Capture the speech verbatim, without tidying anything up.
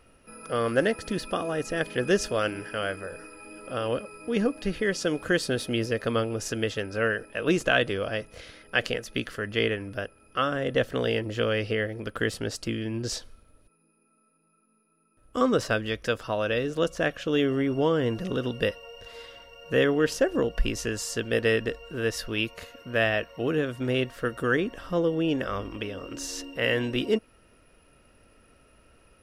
Um, the next two spotlights after this one, however, uh, we hope to hear some Christmas music among the submissions, or at least I do. I, I can't speak for Jaden, but I definitely enjoy hearing the Christmas tunes. On the subject of holidays, let's actually rewind a little bit. There were several pieces submitted this week that would have made for great Halloween ambiance, and the in-